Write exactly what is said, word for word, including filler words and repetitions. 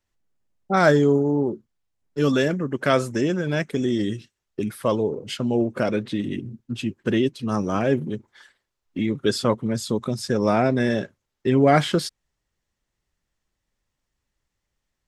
Ah, eu, eu lembro do caso dele, né? Que ele, ele falou, chamou o cara de, de preto na live e o pessoal começou a cancelar, né? Eu acho